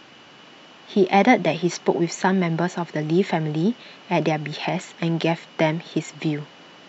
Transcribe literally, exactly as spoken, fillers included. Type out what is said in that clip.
he added that he spoke with some members of the lee family at their behest and gave them his view